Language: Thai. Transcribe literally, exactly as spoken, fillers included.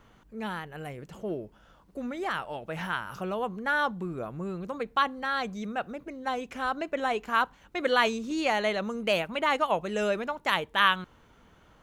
งานอะไรโถกูไม่อยากออกไปหาเขาแล้วแบบหน้าเบื่อมึงต้องไปปั้นหน้ายิ้มแบบไม่เป็นไรครับไม่เป็นไรครับไม่เป็นไรเฮียอะไรล่ะมึงแดกไม่ได้ก็ออกไปเลยไม่ต้องจ่ายตังค์